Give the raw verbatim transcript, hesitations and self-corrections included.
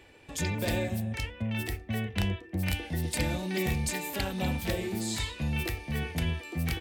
Too bad. Tell me to find my place.